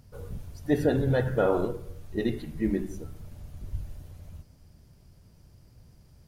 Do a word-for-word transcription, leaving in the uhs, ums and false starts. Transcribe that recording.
Stephanie McMahon et l'équipe du médecin.